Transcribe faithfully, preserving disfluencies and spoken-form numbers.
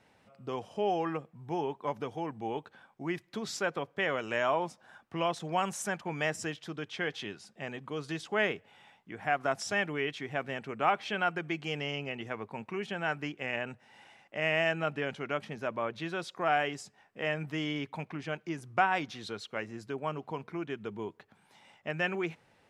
the whole book of the whole book with two sets of parallels plus one central message to the churches. And it goes this way. You have that sandwich, you have the introduction at the beginning, and you have a conclusion at the end. And the introduction is about Jesus Christ, and the conclusion is by Jesus Christ. He's the one who concluded the book. And then we